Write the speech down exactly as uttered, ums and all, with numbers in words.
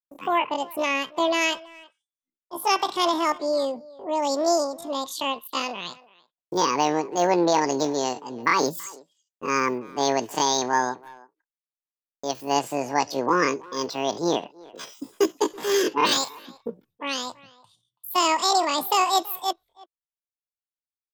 support, but it's not, they're not, it's not the kind of help you really need to make sure it's done right. Yeah, they, w- they wouldn't be able to give you advice. Um, they would say, well, if this is what you want, enter it here. Right, right. So anyway, so it's, it's